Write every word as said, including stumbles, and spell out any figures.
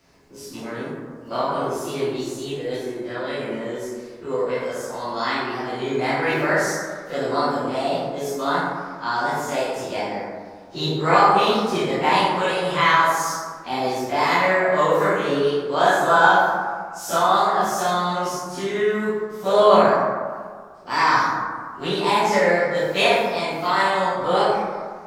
this morning. Welcome to C M B C, those in the building and those who are with us online. We have a new memory verse for the month of May this month. Uh, let's say it together. He brought me to the banqueting house, and his banner over me was love. Song of Songs two four. Wow. We enter the fifth and final book